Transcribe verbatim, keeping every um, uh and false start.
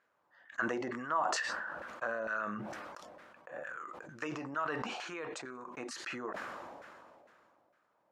and they did not um, uh, they did not adhere to its purity.